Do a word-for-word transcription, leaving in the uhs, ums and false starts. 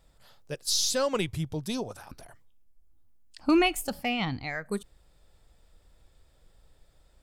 that so many people deal with out there. Who makes the fan, Eric? Which